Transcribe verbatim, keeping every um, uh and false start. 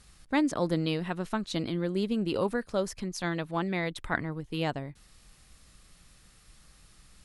Friends old and new have a function in relieving the over-close concern of one marriage partner with the other.